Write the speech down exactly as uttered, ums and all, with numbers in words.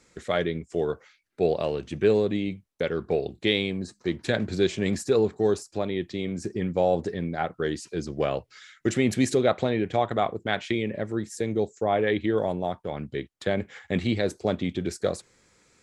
You're fighting for bowl eligibility, better bowl games, Big Ten positioning. Still, of course, plenty of teams involved in that race as well, which means we still got plenty to talk about with Matt Sheehan every single Friday here on Locked On Big Ten, and he has plenty to discuss